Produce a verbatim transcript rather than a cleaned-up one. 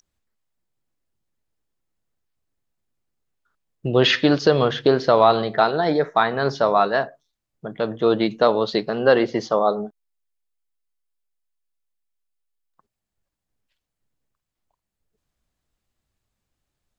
मुश्किल से मुश्किल सवाल निकालना, ये फाइनल सवाल है। मतलब जो जीता वो सिकंदर इसी सवाल में।